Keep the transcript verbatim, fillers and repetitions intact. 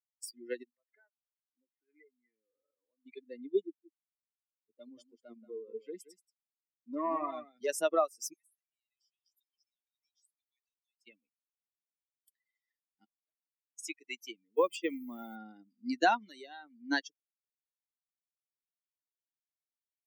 свой уже один подкаст, но, к сожалению, он никогда не выйдет, потому что там была жесть. Но я собрался с мыслями и решил, что к этой теме. В общем, недавно я начал